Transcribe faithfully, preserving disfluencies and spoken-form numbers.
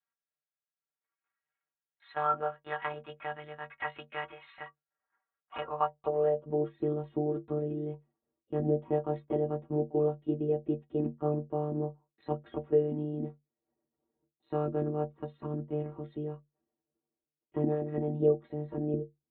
Saga ja äiti kävelevät käsi kädessä. He ovat tulleet bussilla suurtorille, ja nyt he astelevat mukulakiviä pitkin kampaamo saksofööniin. Sagan vatsassa on perhosia. Tänään hänen hiuksensa